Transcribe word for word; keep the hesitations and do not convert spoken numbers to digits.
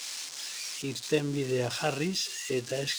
irtenbidea jarriz eta ez